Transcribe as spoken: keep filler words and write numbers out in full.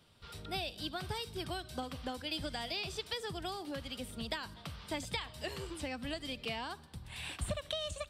네, 이번 타이틀곡 너, 너 그리고 나를 십 배속으로 보여드리겠습니다. 자, 시작! 제가 불러드릴게요. 새롭게 시작!